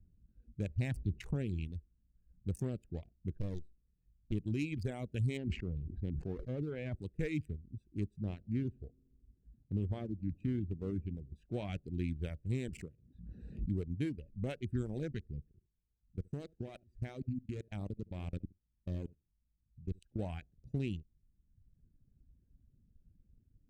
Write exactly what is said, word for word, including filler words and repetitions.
that have to train the front squat because it leaves out the hamstrings, and for other applications, it's not useful. I mean, why would you choose a version of the squat that leaves out the hamstrings? You wouldn't do that. But if you're an Olympic lifter, the front squat is how you get out of the bottom of the squat clean.